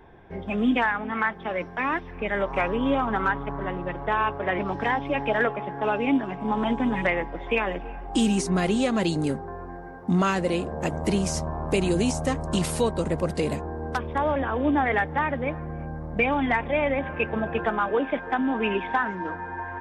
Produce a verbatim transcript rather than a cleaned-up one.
Dije, mira, una marcha de paz, que era lo que había, una marcha por la libertad, por la democracia, que era lo que se estaba viendo en ese momento en las redes sociales. Iris María Mariño, madre, actriz, periodista y fotoreportera. Pasado la una de la tarde, veo en las redes que como que Camagüey se está movilizando.